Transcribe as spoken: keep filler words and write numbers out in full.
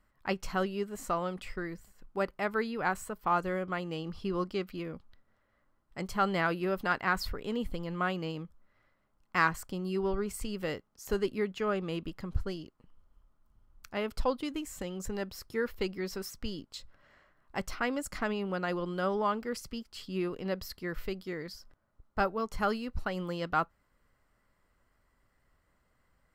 I tell you the solemn truth. Whatever you ask the Father in my name, he will give you. Until now you have not asked for anything in my name. Ask and you will receive it, so that your joy may be complete. I have told you these things in obscure figures of speech. A time is coming when I will no longer speak to you in obscure figures, but will tell you plainly about